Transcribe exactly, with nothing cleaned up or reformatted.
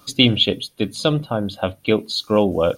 Steamships did sometimes have gilt scrollwork.